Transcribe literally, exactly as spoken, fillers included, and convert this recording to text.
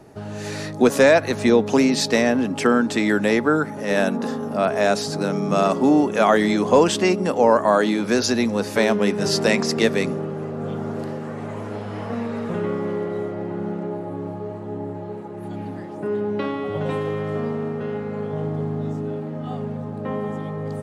With that, if you'll please stand and turn to your neighbor and uh, ask them, uh, who are you hosting or are you visiting with family this Thanksgiving?